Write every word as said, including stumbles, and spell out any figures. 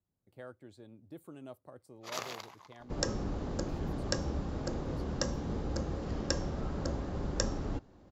the characters in different enough parts of the level that the camera shifts.